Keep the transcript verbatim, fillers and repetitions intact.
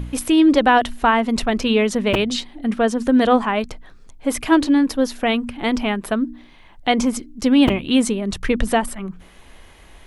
He seemed about five and twenty years of age, and was of the middle height. His countenance was frank and handsome, and his demeanour easy and prepossessing.